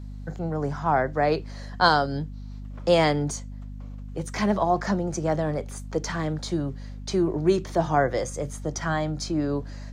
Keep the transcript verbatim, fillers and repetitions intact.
working really hard, right? Um, and it's kind of all coming together, and it's the time to to reap the harvest. It's the time to